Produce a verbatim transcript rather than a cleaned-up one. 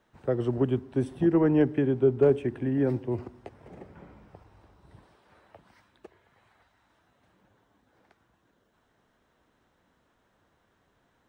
Также будет тестирование перед отдачей клиенту.